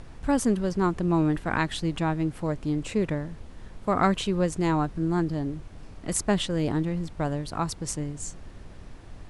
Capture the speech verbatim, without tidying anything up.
Present was not the moment for actually driving forth the intruder, for Archie was now up in London, especially under his brother's auspices.